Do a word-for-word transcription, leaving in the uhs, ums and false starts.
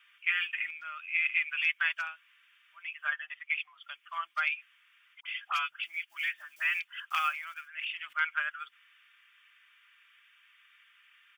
killed in the in the late night hours. Morning, his identification was confirmed by uh, Kashmir police, and then uh, you know there was an exchange of gunfire that was